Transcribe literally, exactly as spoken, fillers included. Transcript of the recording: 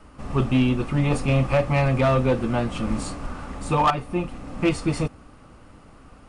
would be the three D S game Pac-Man and Galaga Dimensions. So I think basically since